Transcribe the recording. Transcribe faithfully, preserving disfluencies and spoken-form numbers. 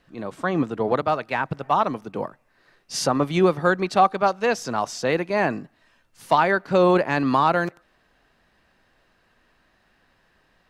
you know, frame of the door? What about a gap at the bottom of the door? Some of you have heard me talk about this, and I'll say it again. Fire code and modern